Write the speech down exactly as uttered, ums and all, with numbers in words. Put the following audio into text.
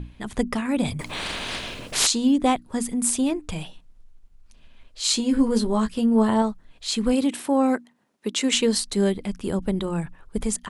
of the garden, she that was enceinte, she who was walking while she waited for... Petruchio stood at the open door with his